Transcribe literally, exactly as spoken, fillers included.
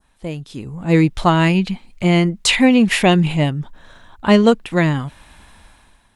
"Thank you," I replied, and turning from him, I looked round.